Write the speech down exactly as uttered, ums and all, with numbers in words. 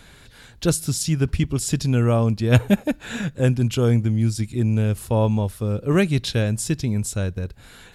just to see the people sitting around, yeah, and enjoying the music in the form of a, a reggae chair and sitting inside that.